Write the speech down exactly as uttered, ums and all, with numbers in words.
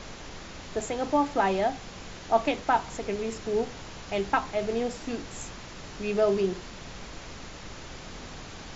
the Singapore Flyer, Orchid Park Secondary School, and Park Avenue Suites River Wing.